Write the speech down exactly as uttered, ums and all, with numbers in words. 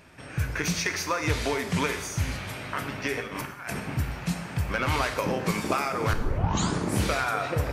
Cause chicks like your boy Bliss. I be getting hot. Man, I'm like an open bottle. Style.